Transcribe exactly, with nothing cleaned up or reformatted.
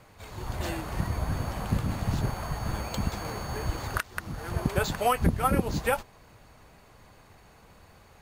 At this point, the gunner will step